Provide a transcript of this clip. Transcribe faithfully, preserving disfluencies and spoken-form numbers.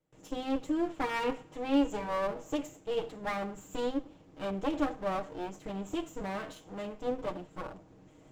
T two five three zero six eight one C and date of birth is twenty-sixth March nineteen thirty-four.